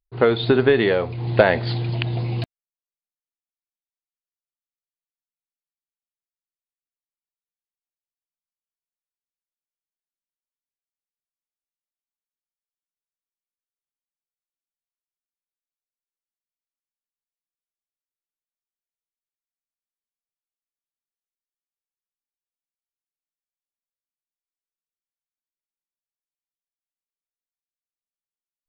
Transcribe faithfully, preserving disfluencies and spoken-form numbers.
Posted a video. Thanks.